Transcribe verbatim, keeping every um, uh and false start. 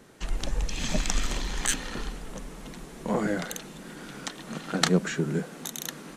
Oj, en yapışırlı.